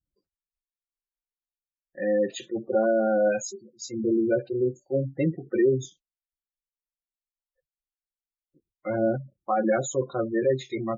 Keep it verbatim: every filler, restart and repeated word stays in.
É, tipo, pra simbolizar que ele ficou um tempo preso. É, palhaço ou caveira de quem mata